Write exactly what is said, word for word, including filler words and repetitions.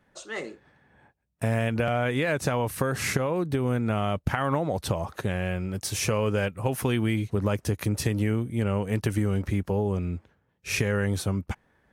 That's me. And, uh, yeah, it's our first show doing uh, paranormal talk, and it's a show that hopefully we would like to continue, you know, interviewing people and sharing some